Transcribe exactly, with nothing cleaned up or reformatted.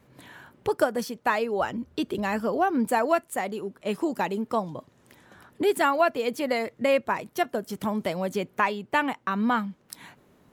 不过就是台湾一定爱好，我毋知我在你有会赴甲恁讲无？你知影我伫即个礼拜接到一通电话，一个台东的阿嬷，